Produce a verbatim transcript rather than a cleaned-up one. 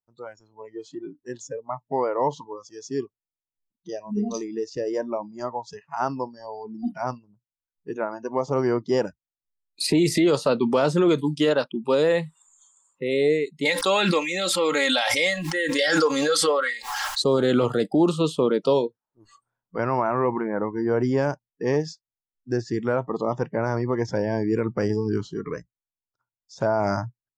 Entonces se supone que yo soy el, el ser más poderoso, por así decirlo. Que ya no tengo la iglesia ahí al lado mío aconsejándome o limitándome. Literalmente puedo hacer lo que yo quiera. Sí, sí, o sea, tú puedes hacer lo que tú quieras, tú puedes... Eh, tienes todo el dominio sobre la gente, tienes el dominio sobre, sobre los recursos, sobre todo. Bueno, mano, lo primero que yo haría es decirle a las personas cercanas a mí para que se vayan a vivir al país donde yo soy rey. O sea,